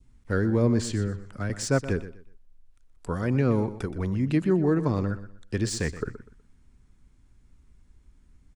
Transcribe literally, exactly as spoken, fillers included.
Very well, monsieur, I accept it. For I know that when you give your word of honor, it is sacred.